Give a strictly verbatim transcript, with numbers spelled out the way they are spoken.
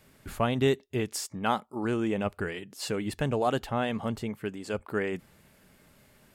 You find it, it's not really an upgrade, so you spend a lot of time hunting for these upgrades.